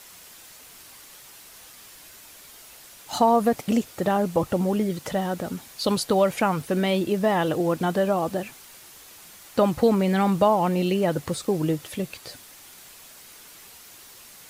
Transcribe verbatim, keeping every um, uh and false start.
Havet glittrar bortom olivträden som står framför mig i välordnade rader. De påminner om barn i led på skolutflykt.